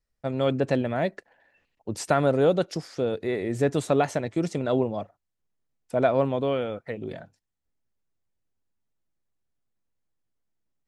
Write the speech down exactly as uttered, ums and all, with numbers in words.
فاهم نوع الداتا اللي معاك، وتستعمل رياضه تشوف إيه- ازاي توصل لاحسن اكيورسي من اول مره. فلا هو الموضوع حلو يعني.